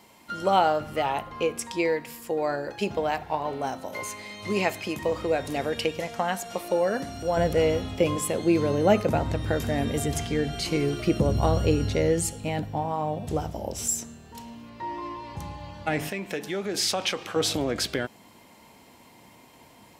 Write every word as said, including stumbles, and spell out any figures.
love that it's geared for people at all levels. We have people who have never taken a class before. One of the things that we really like about the program is it's geared to people of all ages and all levels. I think that yoga is such a personal experience.